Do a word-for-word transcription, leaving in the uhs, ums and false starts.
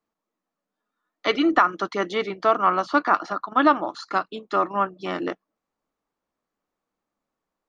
Ed intanto ti aggiri intorno alla sua casa come la mosca intorno al miele.